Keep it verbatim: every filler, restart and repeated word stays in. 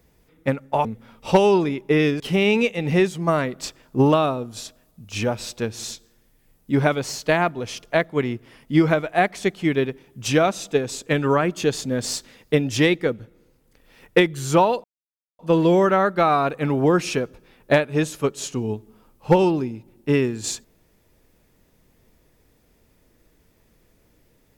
and awesome. Holy is King in his might, loves justice. You have established equity. You have executed justice and righteousness in Jacob. Exalt the Lord our God and worship at his footstool. Holy is